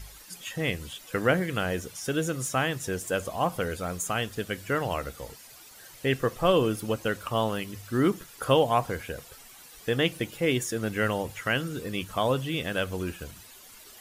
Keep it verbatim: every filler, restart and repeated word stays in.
changed to recognize citizen scientists as authors on scientific journal articles. They propose what they're calling group co-authorship. They make the case in the journal Trends in Ecology and Evolution.